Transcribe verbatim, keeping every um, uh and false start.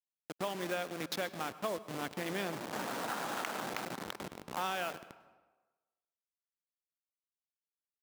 He told me that when he checked my coat when I came in. I, uh,